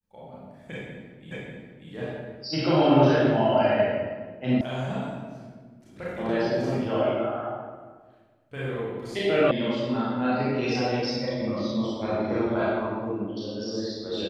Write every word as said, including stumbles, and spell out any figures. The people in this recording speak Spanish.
coman. Y y ya. Sí, como no sé, como, eh, en podría ser prácticamente muy sí. Joy, ajá. Pero, pues Sí, sí. pero digamos una una que que es anéxica, que no es no es parte, creo, para con con muchas de esas expresiones.